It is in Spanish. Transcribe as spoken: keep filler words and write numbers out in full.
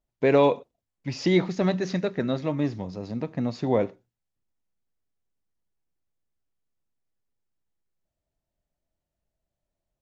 Pero pues sí, justamente siento que no es lo mismo, o sea, siento que no es igual.